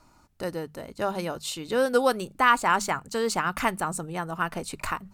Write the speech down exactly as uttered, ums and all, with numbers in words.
对对对，就很有趣，就是如果你大家想要想就是想要看长什么样的话可以去看。